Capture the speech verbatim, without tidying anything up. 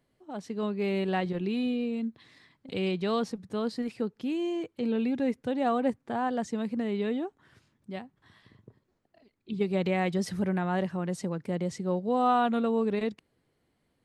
así como que la Jolene, eh, Joseph y todo eso, y dije, ¿qué? En los libros de historia ahora están las imágenes de Yoyo, ¿ya? Y yo quedaría, yo si fuera una madre japonesa, igual quedaría así como, wow, no lo puedo creer,